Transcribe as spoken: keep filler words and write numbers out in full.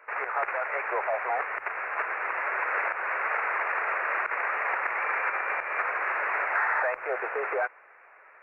Thank you, decision.